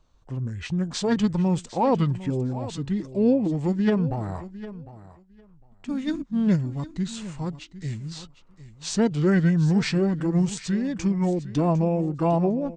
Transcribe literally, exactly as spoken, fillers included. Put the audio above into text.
proclamation excited the most ardent curiosity all over the Empire. "Do you know what this fudge is?" said Lady Musha Garusti to Lord Darnall Garnall.